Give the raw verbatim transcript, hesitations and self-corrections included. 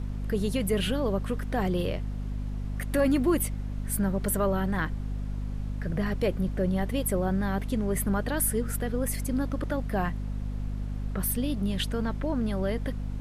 ее держала вокруг талии. «Кто-нибудь!» — снова позвала она. Когда опять никто не ответил, она откинулась на матрас и уставилась в темноту потолка. Последнее, что она помнила, это